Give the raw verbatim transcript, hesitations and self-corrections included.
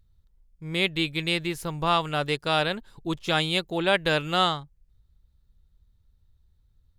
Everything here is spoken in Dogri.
में डिग्गने दी संभावना दे कारण उचाइयें कोला डरना आं।